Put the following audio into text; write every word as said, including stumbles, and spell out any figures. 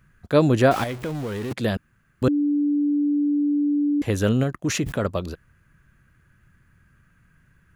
म्हाका म्हज्या आयटम वळेरेंतल्यान हेझलनट कुशीक काडपाक जाय.